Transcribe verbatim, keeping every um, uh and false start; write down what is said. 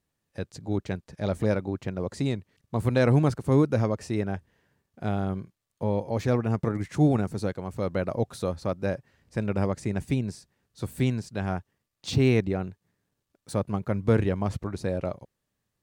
ett godkänt eller flera godkända vaccin. Man funderar hur man ska få ut det här vaccinet um, och, och själva den här produktionen försöker man förbereda också så att det, sen när det här vaccinet finns så finns den här kedjan så att man kan börja massproducera